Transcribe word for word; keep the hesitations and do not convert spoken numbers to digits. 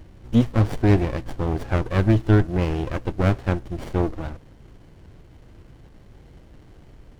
East Australia Expo is held every third May at the Rockhampton Showground.